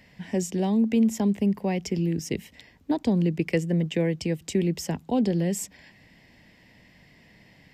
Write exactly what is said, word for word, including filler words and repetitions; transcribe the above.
has long been something quite elusive, not only because the majority of tulips are odorless,